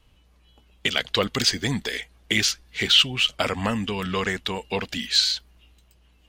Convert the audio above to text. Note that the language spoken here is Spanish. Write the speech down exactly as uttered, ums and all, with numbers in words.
El actual presidente es Jesús Armando Loreto Ortiz.